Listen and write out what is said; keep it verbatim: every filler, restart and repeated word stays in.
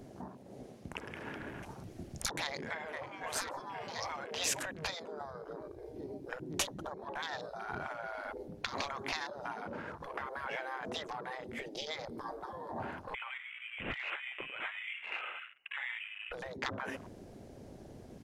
Okay, euh, si vous discutez le type de modèle euh, dans lequel, euh, de manière générative, on a étudié pendant les capacités